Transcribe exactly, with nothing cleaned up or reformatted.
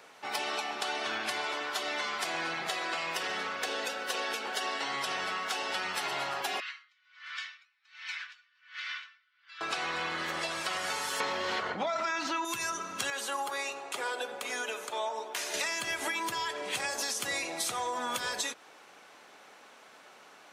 Well, there's a will, there's a way, kind of beautiful, and every night has a state so magical.